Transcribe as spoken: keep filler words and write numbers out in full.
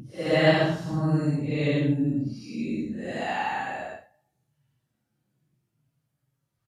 Definitely can see that.